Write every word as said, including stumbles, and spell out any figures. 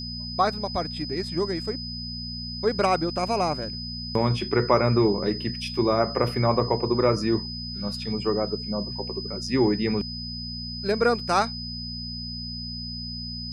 baita de uma partida. Esse jogo aí foi, foi brabo, eu tava lá, velho. Ontem preparando a equipe titular para a final da Copa do Brasil. Nós tínhamos jogado a final da Copa do Brasil, ou iríamos... Lembrando, tá?